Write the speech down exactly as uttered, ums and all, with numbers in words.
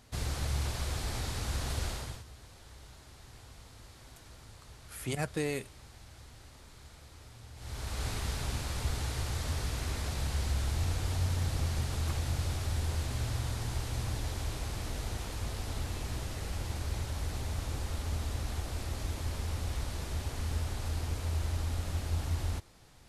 Fíjate.